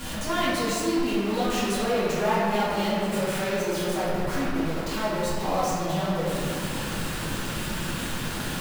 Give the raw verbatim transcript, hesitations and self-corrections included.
At times, your sleepy, voluptuous way of dragging out the end of your phrases was like the creeping of a tiger's paws in the jungle.